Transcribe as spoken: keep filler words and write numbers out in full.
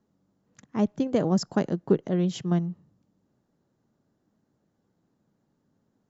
I think that was quite a good arrangement